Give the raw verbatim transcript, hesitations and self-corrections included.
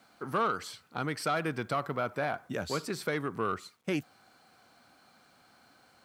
verse. I'm excited to talk about that. Yes. What's his favorite verse? Hey,